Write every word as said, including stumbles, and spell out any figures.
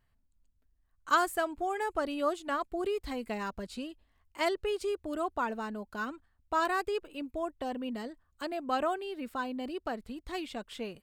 આ સંપૂર્ણ પરિયોજના પૂરી થઈ ગયા પછી એલપીજી પૂરો પાડવાનું કામ પારાદીપ ઇમ્પોર્ટ ટર્મિનલ અને બરૌની રિફાઇનરી પરથી થઈ શકશે.